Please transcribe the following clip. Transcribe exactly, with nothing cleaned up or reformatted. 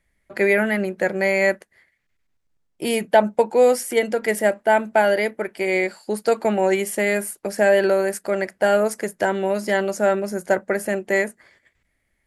que vieron en internet y tampoco siento que sea tan padre porque justo como dices, o sea, de lo desconectados que estamos, ya no sabemos estar presentes